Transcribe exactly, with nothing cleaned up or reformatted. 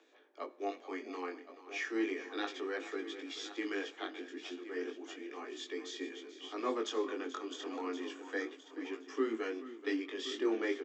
at one point nine trillion, and that's to reference the stimulus package which is available to United States citizens. Another token that comes to mind is Fed, which has proven that you can still make a